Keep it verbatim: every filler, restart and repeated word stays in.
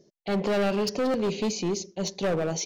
Entre les restes d'edificis es troba la